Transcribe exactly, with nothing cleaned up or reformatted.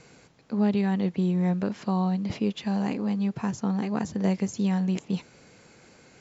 what do you want to be remembered for in the future like when you pass on like what's the legacy you want to leave behind